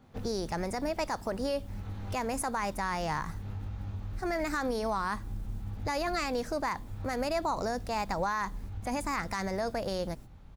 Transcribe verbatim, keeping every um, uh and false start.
อีกอะมันจะไม่ไปกับคนที่แกไม่สบายใจอะทำไมมันทำงี้วะแล้วยังไงอันนี้คือแบบมันไม่ได้บอกเลิกแกแต่ว่าจะให้สถานการณ์มันเลิกไปเอง